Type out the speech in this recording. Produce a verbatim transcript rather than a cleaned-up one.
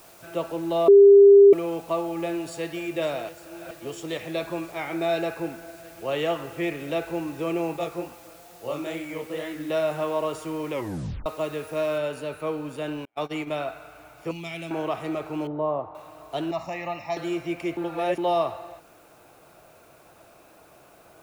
اتقوا الله وقولوا قولا سديدا يصلح لكم أعمالكم ويغفر لكم ذنوبكم ومن يطع الله ورسوله فقد فاز فوزا عظيما. ثم اعلموا رحمكم الله أن خير الحديث كتاب الله